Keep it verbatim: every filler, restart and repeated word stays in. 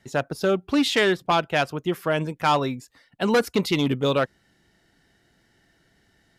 this episode, please share this podcast with your friends and colleagues, and let's continue to build our